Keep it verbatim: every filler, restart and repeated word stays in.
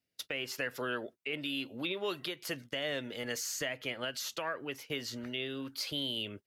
space there for Indy. We will get to them in a second. Let's start with his new team.